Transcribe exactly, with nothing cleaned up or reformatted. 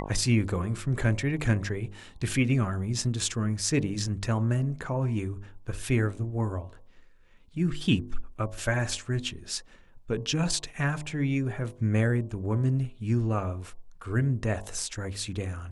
I see you going from country to country, defeating armies and destroying cities until men call you the fear of the world. You heap up vast riches, but just after you have married the woman you love, grim death strikes you down.